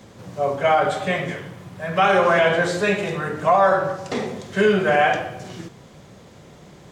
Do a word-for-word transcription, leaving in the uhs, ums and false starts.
of God's kingdom. And by the way, I was just thinking in regard to that,